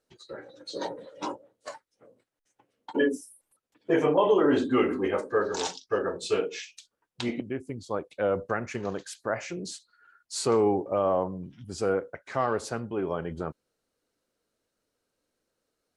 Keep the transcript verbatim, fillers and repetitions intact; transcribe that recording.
So if if a modeler is good, we have program program search. You can do things like uh, branching on expressions. So um, there's a, a car assembly line example.